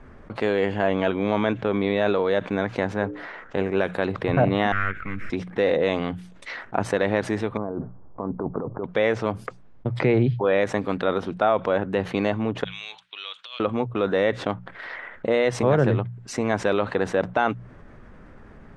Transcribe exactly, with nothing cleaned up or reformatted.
que o sea, en algún momento de mi vida lo voy a tener que hacer. El- la calistenia consiste en hacer ejercicio con el, con tu propio peso. Ok, Puedes encontrar resultados, pues defines mucho el músculo, todos los músculos de hecho, eh, sin órale. hacerlos, sin hacerlos crecer tanto.